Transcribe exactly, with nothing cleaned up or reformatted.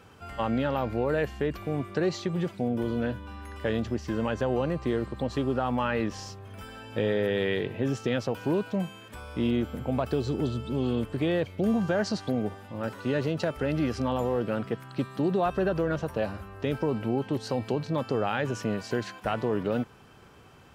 A minha lavoura é feita com três tipos de fungos, né, que a gente precisa, mas é o ano inteiro que eu consigo dar mais é, resistência ao fruto e combater os, os, os... porque é fungo versus fungo. Aqui a gente aprende isso na lavoura orgânica, que tudo há predador nessa terra. Tem produtos, são todos naturais, assim, certificado orgânico.